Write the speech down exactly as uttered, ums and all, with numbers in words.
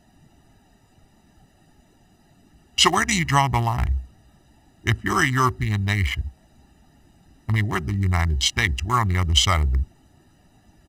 So where do you draw the line? If you're a European nation, I mean, we're the United States. We're on the other side of the